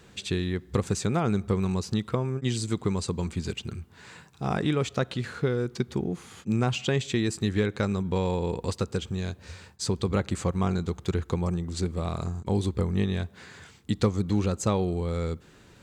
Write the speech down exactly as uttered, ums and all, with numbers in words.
profesjonalnym pełnomocnikom niż zwykłym osobom fizycznym. A ilość takich tytułów na szczęście jest niewielka, no bo ostatecznie są to braki formalne, do których komornik wzywa o uzupełnienie i to wydłuża całą